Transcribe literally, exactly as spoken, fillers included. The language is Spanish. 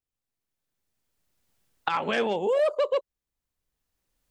¡A huevo! ¡Uh!